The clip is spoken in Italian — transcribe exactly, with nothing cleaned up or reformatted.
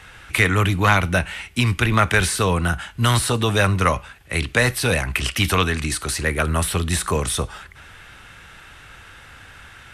che lo riguarda in prima persona, Non so dove andrò, e il pezzo e anche il titolo del disco si lega al nostro discorso.